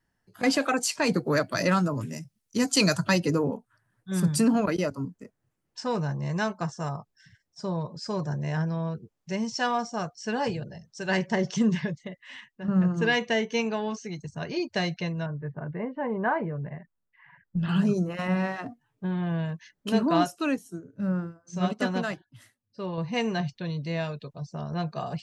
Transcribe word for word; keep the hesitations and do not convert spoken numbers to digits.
会社から近いとこをやっぱ選んだもんね。家賃が高いけど、そっちうん。の方がいいやと思って。そうだね。なんかさ、そう、そうだね。あの、電車はさ、辛いよね。辛い体験だよね。なんか辛うん。い体験が多すぎてさ、いい体験なんてさ、電車にないよね。うん。ないね。うん。基本なんか、ストレス。うん。そう、乗あとはなんか、りたくない。そう、変な人に出会うとかさ、なんか